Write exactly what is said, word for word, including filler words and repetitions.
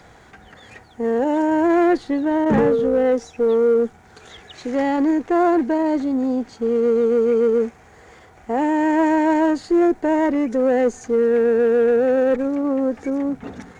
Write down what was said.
Ashvajueso Shvenitar Bajniche Ashparidueso Rutu